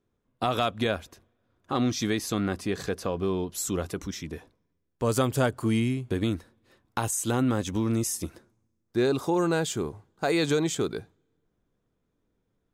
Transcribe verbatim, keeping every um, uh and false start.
عقبگرد، همون شیوه سنتی خطابه و صورت پوشیده. بازم تکویی؟ ببین، اصلاً مجبور نیستین. دلخور نشو، هیجانی شده.